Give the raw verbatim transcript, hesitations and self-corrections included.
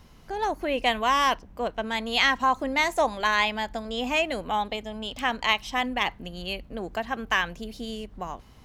ก็เราคุยกันว่ากฎประมาณนี้อะพอคุณแม่ส่งไลน์มาตรงนี้ให้หนูมองไปตรงนี้ทำแอคชั่นแบบนี้หนูก็ทำตามที่พี่บอก